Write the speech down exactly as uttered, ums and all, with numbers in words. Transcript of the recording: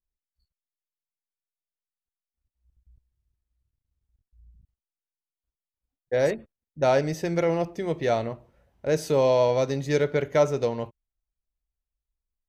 Ok? Dai, mi sembra un ottimo piano. Adesso vado in giro per casa da uno.